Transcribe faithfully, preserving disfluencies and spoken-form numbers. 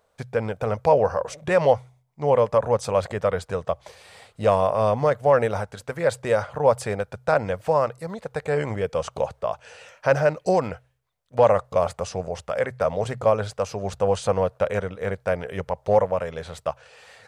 sitten tällainen Powerhouse-demo nuorelta ruotsalaiskitaristilta. Ja Mike Varney lähetti sitten viestiä Ruotsiin, että tänne vaan. Ja mitä tekee Yngwie tuossa kohtaa? Hänhän on varakkaasta suvusta, erittäin musikaalisesta suvusta, voisi sanoa, että eri, erittäin jopa porvarillisesta